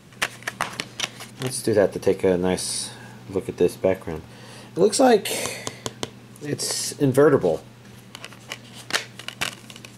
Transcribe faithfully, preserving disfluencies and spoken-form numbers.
Let's do that to take a nice look at this background. It looks like it's invertible.